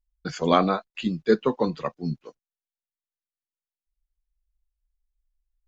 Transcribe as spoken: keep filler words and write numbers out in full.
venezolana Quinteto Contrapunto.